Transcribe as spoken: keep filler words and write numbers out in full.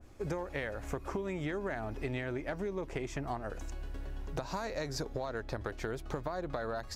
Door air for cooling year-round in nearly every location on Earth. The high exit water temperatures provided by racks